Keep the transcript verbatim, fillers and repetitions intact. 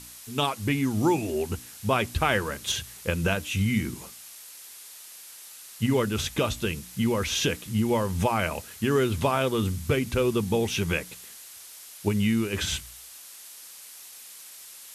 not be ruled by tyrants, and that's you. You are disgusting. You are sick. You are vile. You're as vile as Beto the Bolshevik when you ex-